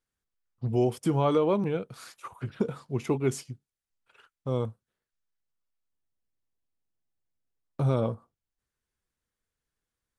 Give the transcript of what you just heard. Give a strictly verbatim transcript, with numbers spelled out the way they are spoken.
Wolf Team hala var mı ya? Çok, o çok eski. Ha. Ha.